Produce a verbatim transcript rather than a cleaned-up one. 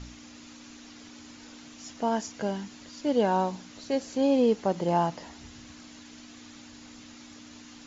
Спасская, сериал, все серии подряд.